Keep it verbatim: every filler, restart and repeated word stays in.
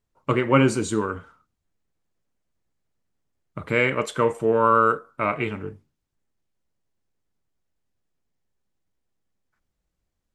Okay, what is Azure? Okay, let's go for uh, eight hundred.